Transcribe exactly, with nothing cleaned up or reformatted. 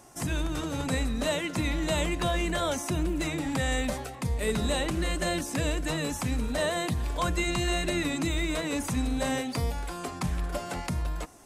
Eller diller kaynasın diller, eller ne derse desinler, o dilleri niye yesinler?